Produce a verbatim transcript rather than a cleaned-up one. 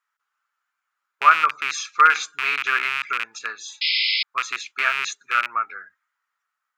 One of his first major influences was his pianist grandmother.